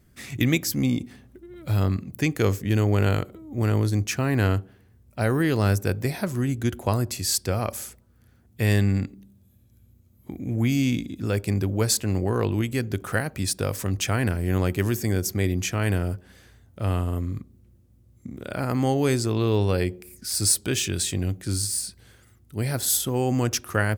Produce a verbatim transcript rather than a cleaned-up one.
It makes me um, think of, you know, when I, when I was in China, I realized that they have really good quality stuff. And we, like in the Western world, we get the crappy stuff from China, you know, like everything that's made in China. Um, I'm always a little like suspicious, you know, because we have so much crap